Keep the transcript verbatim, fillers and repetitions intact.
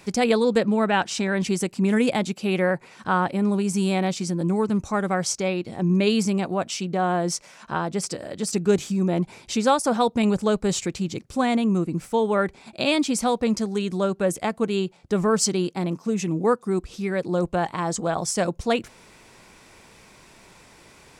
To tell you a little bit more about Sharon, she's a community educator uh, in Louisiana. She's in the northern part of our state, amazing at what she does, uh, just, a, just a good human. She's also helping with LOPA's strategic planning moving forward, and she's helping to lead LOPA's equity, diversity, and inclusion work group here at LOPA as well. So plate